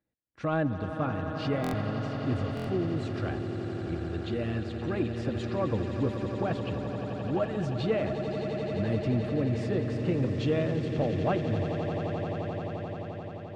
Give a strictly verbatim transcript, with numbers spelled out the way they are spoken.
Trying to define jazz is a fool's trap. Even the jazz greats have struggled with the question, what is jazz? In nineteen twenty-six, king of jazz, Paul Whiteman,